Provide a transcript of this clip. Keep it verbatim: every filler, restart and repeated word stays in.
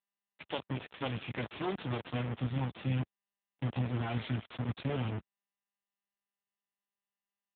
statt mit Qualifikationsübertragung versucht sie, mit diesem Heilschiff zu betören.